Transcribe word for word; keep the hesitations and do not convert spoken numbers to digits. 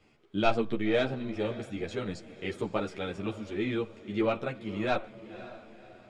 Las autoridades han iniciado investigaciones, esto para esclarecer lo sucedido y llevar tranquilidad